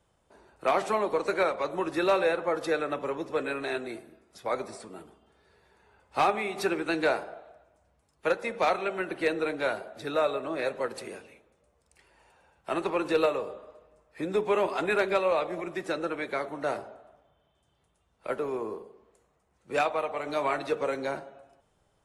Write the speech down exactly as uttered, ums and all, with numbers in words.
రాష్ట్రంలో కొత్తగా పదమూడు జిల్లాలు ఏర్పాటు చేయాలన్న ప్రభుత్వ నిర్ణయాన్ని స్వాగతిస్తున్నాను. హామీ ఇచ్చిన విధంగా ప్రతి పార్లమెంటు కేంద్రంగా జిల్లాలను ఏర్పాటు చేయాలి. అనంతపురం జిల్లాలో హిందూపురం అన్ని రంగాల్లో అభివృద్ధి చెందడమే కాకుండా అటు వ్యాపార పరంగా, వాణిజ్య పరంగా,